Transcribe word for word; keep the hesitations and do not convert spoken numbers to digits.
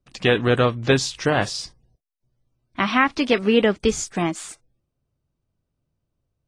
to get rid of this dress. I have to get rid of this dress.